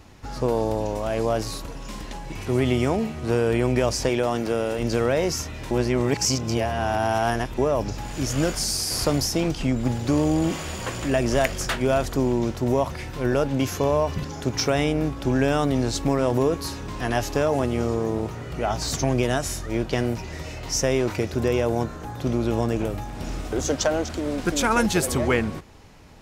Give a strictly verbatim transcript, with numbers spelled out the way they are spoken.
So I was really young, the youngest sailor in the, in the race. It was a really uh, world. It's not something you could do like that. You have to, to work a lot before, to train, to learn in the smaller boat. And after, when you, you are strong enough, you can say, okay, today I want to do the Vendée Globe. The challenge is to win.